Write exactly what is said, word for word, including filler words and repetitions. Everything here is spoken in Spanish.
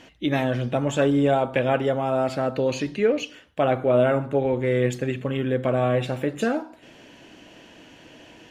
Y nada, nos sentamos ahí a pegar llamadas a todos sitios para cuadrar un poco que esté disponible para esa fecha.